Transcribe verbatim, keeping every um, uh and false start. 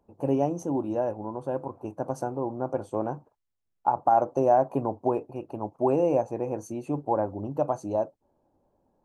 crea inseguridades. Uno no sabe por qué está pasando de una persona aparte a que no puede, que, que no puede hacer ejercicio por alguna incapacidad